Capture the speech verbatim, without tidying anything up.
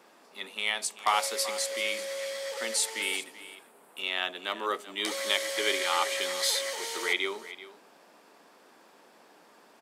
enhanced processing speed, print speed, and a number of new connectivity options with the radio.